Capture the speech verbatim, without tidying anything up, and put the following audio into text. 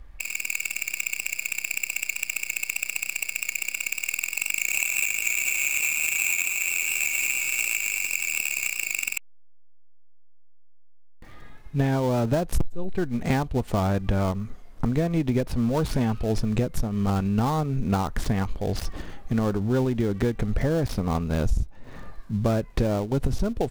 Now uh, that's filtered and amplified. Um, I'm going to need to get some more samples and get some uh, non-Knox samples in order to really do a good comparison on this. But uh, with a simple